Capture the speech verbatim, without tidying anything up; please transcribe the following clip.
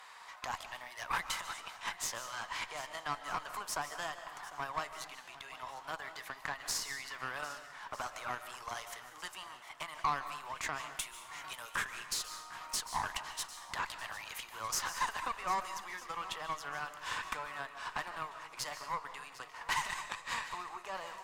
documentary that we're doing. So uh, yeah, and then on the, on the flip side of that, my wife is going to be doing a whole nother different kind of series of her own about the R V life and living in an R V while trying to, you know, create some, some art, some documentary, if you will. So there will be all these weird little channels around going on. I don't know exactly what we're doing, but we, we gotta